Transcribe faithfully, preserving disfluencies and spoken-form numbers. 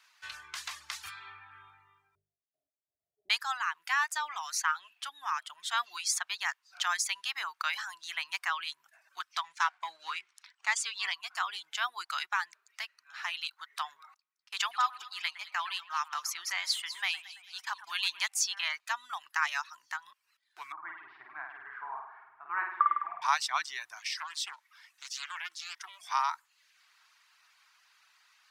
美國南加州羅省中華總商會十一日在聖基表舉行二零一九年活動發佈會，介紹二零一九年將會舉辦的系列活動，其中包括二零一九年華埠小姐選美以及每年一次嘅金龍大遊行等。我們會舉行呢，就是說洛杉磯中華小姐的雙秀以及洛杉磯中華